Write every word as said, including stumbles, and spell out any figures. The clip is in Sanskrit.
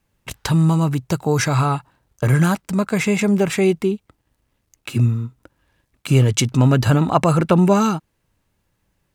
इत्थं मम वित्तकोषः ऋणात्मकशेषं दर्शयति। किं केनचित् मम धनम् अपहृतं वा?